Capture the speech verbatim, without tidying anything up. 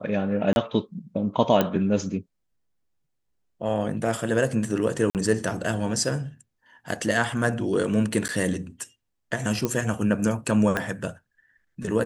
يعني علاقته انقطعت بالناس دي. اه، انت خلي بالك، انت دلوقتي لو نزلت على القهوة مثلا هتلاقي احمد وممكن خالد. احنا شوف، احنا كنا بنقعد كام واحد بقى؟ دلوقتي